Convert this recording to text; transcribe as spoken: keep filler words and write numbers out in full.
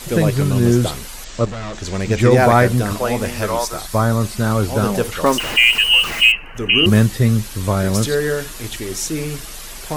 feel like I'm almost done. About because when I get Joe to the attic, Biden I've done all the heavy all stuff. Violence now is all done. The, Trump the roof, menting violence, exterior, H V A C.